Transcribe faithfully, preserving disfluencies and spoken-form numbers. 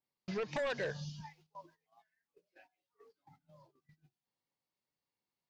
Reporter.